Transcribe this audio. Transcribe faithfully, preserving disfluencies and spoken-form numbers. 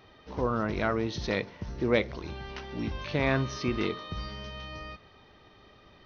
coronary arteries uh, directly. We can see the